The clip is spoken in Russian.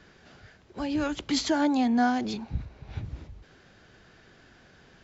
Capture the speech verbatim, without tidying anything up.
мое расписание на день